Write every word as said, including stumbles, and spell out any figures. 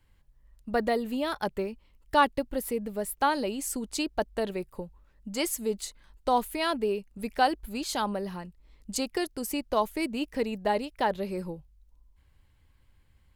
ਬਦਲਵੀਆਂ ਅਤੇ ਘੱਟ ਪ੍ਰਸਿੱਧ ਵਸਤਾਂ ਲਈ ਸੂਚੀ ਪੱਤਰ ਵੇਖੋ, ਜਿਸ ਵਿੱਚ ਤੋਹਫ਼ਿਆਂ ਦੇ ਵਿਕਲਪ ਵੀ ਸ਼ਾਮਲ ਹਨ, ਜੇਕਰ ਤੁਸੀਂ ਤੋਹਫ਼ੇ ਦੀ ਖ਼ਰੀਦਦਾਰੀ ਕਰ ਰਹੇ ਹੋ।